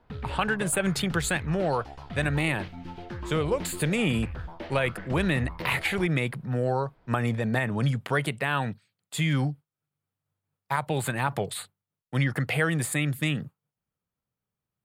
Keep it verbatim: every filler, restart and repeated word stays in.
one hundred seventeen percent more than a man. So it looks to me like women actually make more money than men when you break it down to apples and apples, when you're comparing the same thing.